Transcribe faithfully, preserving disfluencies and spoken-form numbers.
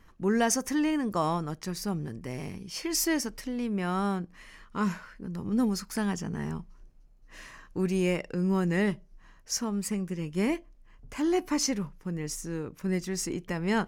몰라서 틀리는 건 어쩔 수 없는데 실수해서 틀리면 아휴, 이거 너무너무 속상하잖아요. 우리의 응원을 수험생들에게 텔레파시로 보낼 수, 보내줄 수 있다면